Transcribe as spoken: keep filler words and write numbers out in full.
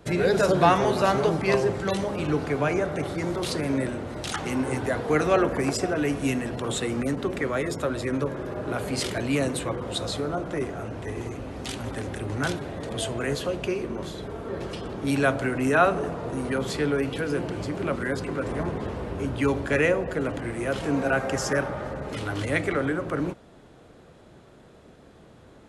Mientras vamos dando pies de plomo y lo que vaya tejiéndose en el, en, de acuerdo a lo que dice la ley y en el procedimiento que vaya estableciendo la Fiscalía en su acusación ante, ante, ante el tribunal, pues sobre eso hay que irnos. Y la prioridad, y yo sí lo he dicho desde el principio, la prioridad es que platicamos, y yo creo que la prioridad tendrá que ser, en la medida que la ley lo permite,